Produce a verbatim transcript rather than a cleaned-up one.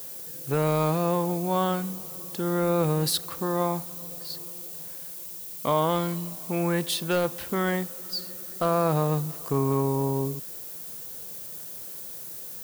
The wondrous cross on which the Prince of Glory